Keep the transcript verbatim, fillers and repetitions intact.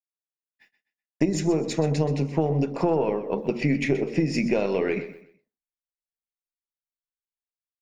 These works went on to form the core of the future Uffizi Gallery.